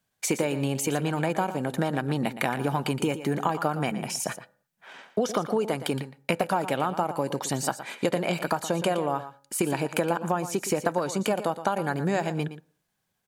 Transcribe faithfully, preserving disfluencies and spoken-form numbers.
Tein niin, sillä minun ei tarvinnut mennä minnekään johonkin tiettyyn aikaan mennessä. Uskon kuitenkin, että kaikella on tarkoituksensa, joten ehkä katsoin kelloa sillä hetkellä vain siksi, että voisin kertoa tarinani myöhemmin,